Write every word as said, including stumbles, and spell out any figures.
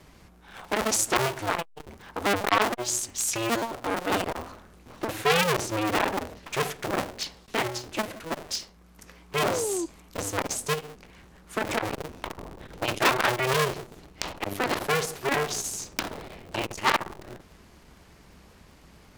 or the stomach lining of a walrus, seal, or whale. The frame is made out of driftwood, bent driftwood. This is my stick for drumming. We drum underneath, and for the first verse, you tap.